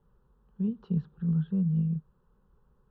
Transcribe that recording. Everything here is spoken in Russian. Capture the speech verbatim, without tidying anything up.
выйти из приложения